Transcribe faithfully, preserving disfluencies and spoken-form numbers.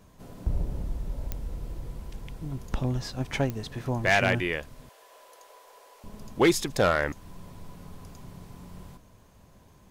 Police, I've tried this before. I'm Bad sure. idea. Waste of time.